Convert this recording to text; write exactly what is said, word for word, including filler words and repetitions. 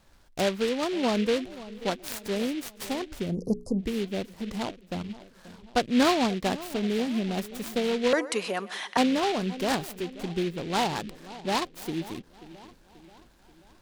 Everyone wondered what strange champion it could be that had helped them, but no one got so near him as to say a word to him, and no one guessed it could be the lad. That's easy.